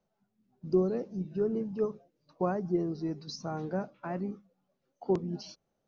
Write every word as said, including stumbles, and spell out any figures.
Dore ibyo ni byo twagenzuye dusanga ari ko biri